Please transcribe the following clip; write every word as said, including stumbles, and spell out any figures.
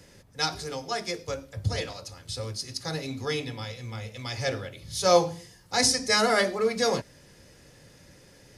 Not because I don't like it, but I play it all the time. So it's it's kind of ingrained in my in my in my head already. So I sit down. All right, what are we doing?